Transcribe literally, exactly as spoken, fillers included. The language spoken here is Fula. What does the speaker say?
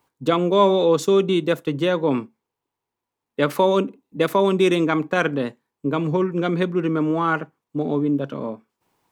Jangowo o sodi defte jeegom ɗe fawodiri ngam tarde ngam hol ngam heblude mémoire mo o windata o.